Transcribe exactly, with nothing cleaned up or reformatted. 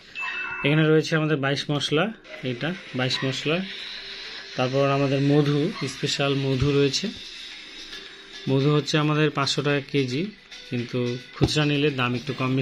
এখানে রয়েছে আমাদের বাইশ মশলা, এটা বাইশ মশলা। তারপর আমাদের মধু, স্পেশাল মধু রয়েছে। মধু হচ্ছে আমাদের পাঁচশো টাকা কেজি, কিন্তু খুচরা নিলে দাম একটু কম